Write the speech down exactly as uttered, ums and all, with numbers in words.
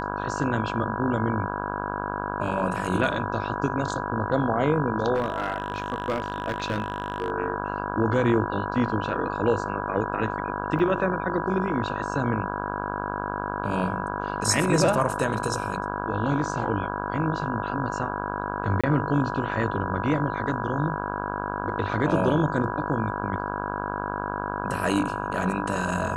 تحس انها مش مقبوله منه. اه دي حقيقة. لا انت حطيت نفسك في مكان معين اللي هو آه، بشوفك بقى في الاكشن و- وجري وتنطيط ومش عارف إيه. خلاص انا اتعودت عليك في كده، تيجي بقى تعمل حاجه كوميدي مش هحسها منك. اه بس مع في ان ناس بقى، بتعرف تعمل كذا حاجة. والله لسه هقول لك، مع ان مثلا محمد سعد كان بيعمل كوميدي طول حياته، لما جه يعمل حاجات دراما الحاجات الدراما اه كانت اقوى من الكوميدي. ده حقيقي، يعني انت